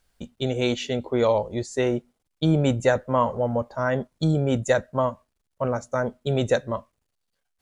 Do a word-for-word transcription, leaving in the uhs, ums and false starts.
in Haitian Creole. You say immédiatement one more time, immédiatement. One last time, immédiatement.